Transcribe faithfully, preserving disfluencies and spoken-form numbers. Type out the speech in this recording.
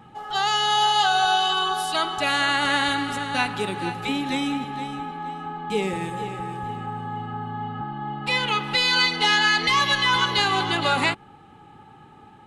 Oh, sometimes I get a good feeling, yeah.